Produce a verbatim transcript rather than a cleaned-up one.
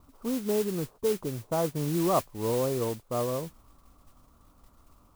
We've made a mistake in sizing you up, Roy, old fellow.